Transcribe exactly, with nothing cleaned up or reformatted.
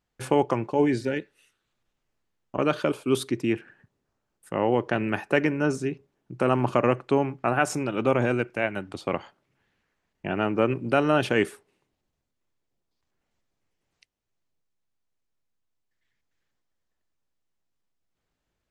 هو كان قوي ازاي؟ هو دخل فلوس كتير، فهو كان محتاج الناس دي. انت لما خرجتهم، انا حاسس ان الاداره هي اللي بتعند بصراحه. يعني أنا ده, ده اللي انا شايفه.